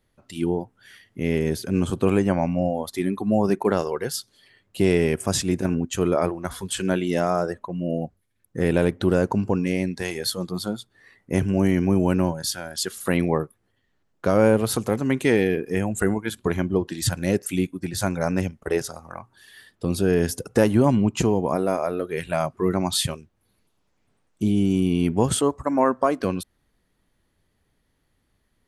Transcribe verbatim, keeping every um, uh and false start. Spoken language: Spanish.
activo. Es- nosotros le llamamos, tienen como decoradores que facilitan mucho la- algunas funcionalidades como eh, la lectura de componentes y eso. Entonces es muy, muy bueno esa- ese framework. Cabe resaltar también que es un framework que, por ejemplo, utiliza Netflix, utilizan grandes empresas, ¿verdad? Entonces te te ayuda mucho a, la- a lo que es la programación. ¿Y vos sos programador Python?